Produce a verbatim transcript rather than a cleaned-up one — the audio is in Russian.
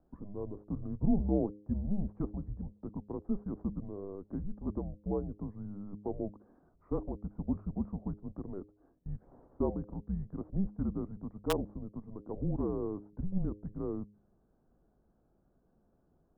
на настольную игру, но тем не менее сейчас мы видим такой процесс, и особенно ковид в этом плане тоже помог. Шахматы все больше и больше уходят в интернет. И самые крутые гроссмейстеры, даже и тот же Карлсон, и тот же Накамура, стримят, играют.